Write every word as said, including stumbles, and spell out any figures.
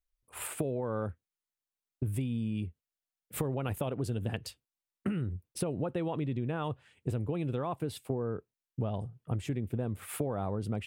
for the for when I thought it was an event. So what they want me to do now is I'm going into their office for, well, I'm shooting for them for four hours. I'm actually